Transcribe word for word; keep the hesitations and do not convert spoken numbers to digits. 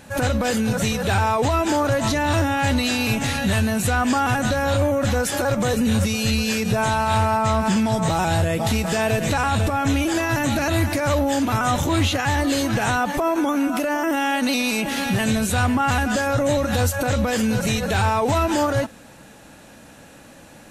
ستربندی داوا مور جانی نن زما درور دستر بندی دا مبارکی در تا پمینا در کو ما خوشحالی دا پا منگرانی نن زما درور دستر بندی داوا مور